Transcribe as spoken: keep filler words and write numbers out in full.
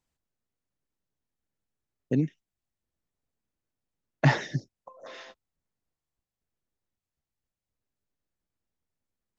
إن-